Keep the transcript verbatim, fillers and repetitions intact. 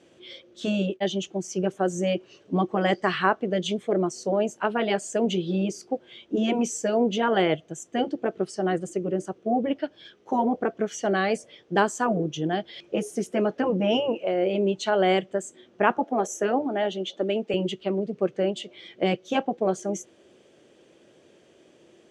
que a gente consiga fazer uma coleta rápida de informações, avaliação de risco e emissão de alertas, tanto para profissionais da segurança pública como para profissionais da saúde, né? Esse sistema também é, emite alertas para a população, né? A gente também entende que é muito importante é, que a população